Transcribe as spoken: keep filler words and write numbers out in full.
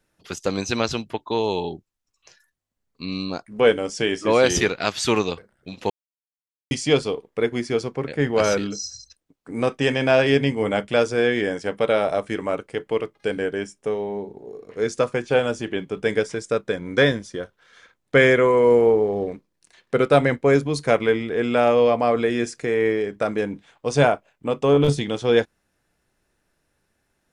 pues también se me hace un poco, mm, Bueno, sí, lo sí, voy a decir, sí. absurdo, un poco. Prejuicioso, prejuicioso porque Así igual es. no tiene nadie ninguna clase de evidencia para afirmar que por tener esto, esta fecha de nacimiento tengas esta tendencia. Pero, pero también puedes buscarle el, el lado amable y es que también, o sea, no todos los signos zodiacales